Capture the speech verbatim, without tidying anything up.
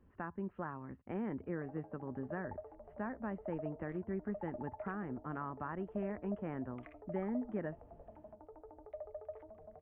stopping flowers, and irresistible desserts. Start by saving thirty-three percent with Prime on all body care and candles. Then get a